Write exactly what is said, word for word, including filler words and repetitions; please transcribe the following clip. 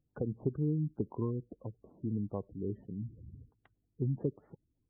Considering the growth of the human population, insects